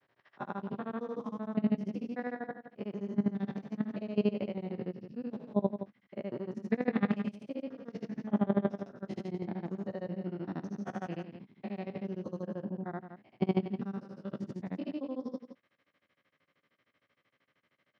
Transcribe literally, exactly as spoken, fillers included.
Um, on Zikr is and it was beautiful. It was very nice. It was sorry, I had to do a little bit more and